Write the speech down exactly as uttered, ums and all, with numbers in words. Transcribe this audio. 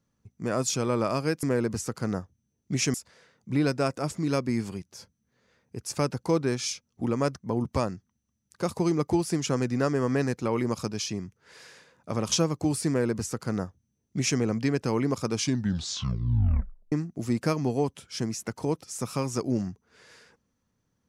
מאז שעלה לארץ האלה בסכנה. מי שבלי לדעת אף מילה בעברית. את שפת הקודש הוא למד באולפן. כך קוראים לקורסים שהמדינה מממנת לעולים החדשים. אבל עכשיו הקורסים האלה בסכנה. מי שמלמדים את העולים החדשים במסירות, ובעיקר מורות שמשתכרות שכר זעום.